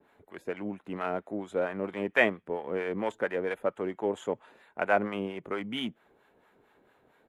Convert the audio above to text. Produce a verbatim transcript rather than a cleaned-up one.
questa è l'ultima accusa in ordine di tempo, eh, Mosca di avere fatto ricorso ad armi proibite,